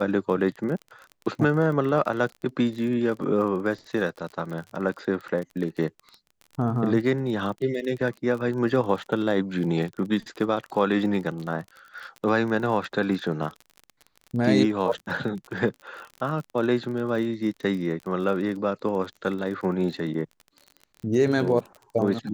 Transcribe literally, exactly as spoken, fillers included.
वाले कॉलेज में, उसमें मैं मतलब अलग से पीजी या वेस्ट से रहता था, मैं अलग से फ्लैट लेके। हाँ हाँ लेकिन यहाँ पे मैंने क्या किया भाई, मुझे हॉस्टल लाइफ जीनी है क्योंकि इसके बाद कॉलेज नहीं करना है, तो भाई मैंने हॉस्टल ही चुना मैं ये कि हॉस्टल हाँ कॉलेज में भाई ये चाहिए कि मतलब एक बार तो हॉस्टल लाइफ होनी ही चाहिए। ये मैं तो बहुत वो करता हूँ ना, इसमें